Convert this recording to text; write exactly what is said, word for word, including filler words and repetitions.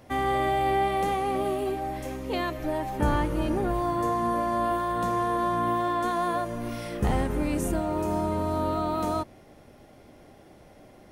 Amplifying love, every soul.